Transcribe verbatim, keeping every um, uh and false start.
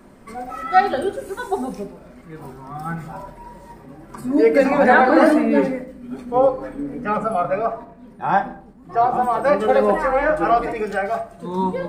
जान से मार देगा, जान से मार देगा, छोटे बच्चे को आराम से निकल जाएगा।